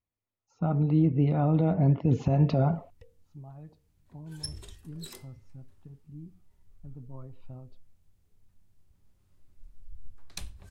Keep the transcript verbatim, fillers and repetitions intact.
Suddenly the elder and the centaur smiled almost imperceptibly, and the boy felt